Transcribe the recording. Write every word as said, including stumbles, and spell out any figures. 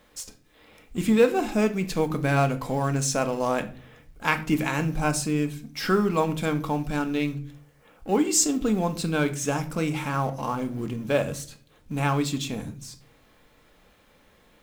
If you've ever heard me talk about a core and a satellite, active and passive, true long-term compounding, or you simply want to know exactly how I would invest, now is your chance.